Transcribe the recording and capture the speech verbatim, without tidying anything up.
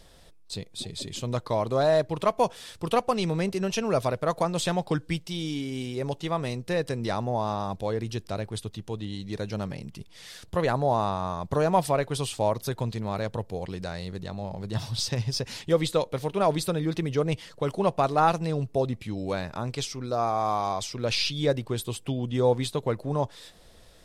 Sì, sì, sì, sono d'accordo. Eh, purtroppo, purtroppo nei momenti non c'è nulla da fare, però quando siamo colpiti emotivamente tendiamo a poi rigettare questo tipo di, di ragionamenti. Proviamo a, proviamo a fare questo sforzo e continuare a proporli, dai, vediamo, vediamo se, se... Io ho visto, per fortuna ho visto negli ultimi giorni qualcuno parlarne un po' di più, eh, anche sulla, sulla scia di questo studio, ho visto qualcuno